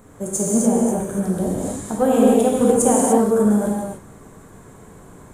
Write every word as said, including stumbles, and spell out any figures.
വെച്ചതും ചേർത്ത് കൊടുക്കുന്നുണ്ട്. അപ്പോൾ ഏലക്ക പൊടി ചേർത്ത് കൊടുക്കുന്നവർ